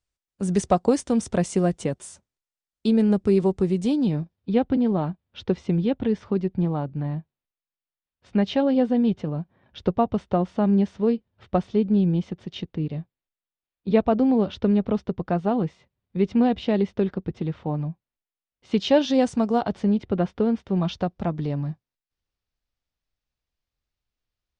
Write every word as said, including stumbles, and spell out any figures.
С беспокойством спросил отец. Именно по его поведению я поняла, что в семье происходит неладное. Сначала я заметила, что папа стал сам не свой в последние месяца четыре. Я подумала, что мне просто показалось, ведь мы общались только по телефону. Сейчас же я смогла оценить по достоинству масштаб проблемы.